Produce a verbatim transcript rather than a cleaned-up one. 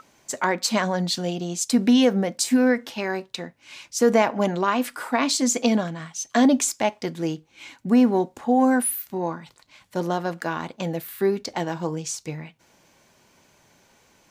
It's our challenge, ladies, to be of mature character so that when life crashes in on us unexpectedly, we will pour forth the love of God and the fruit of the Holy Spirit.